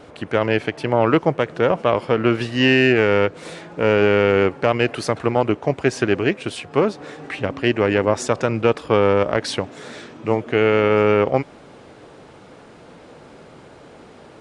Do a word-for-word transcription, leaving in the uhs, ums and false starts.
qui permet effectivement le compacteur. Par levier euh, euh, permet tout simplement de compresser les briques, je suppose. Puis après, il doit y avoir certaines d'autres euh, actions. Donc, euh, on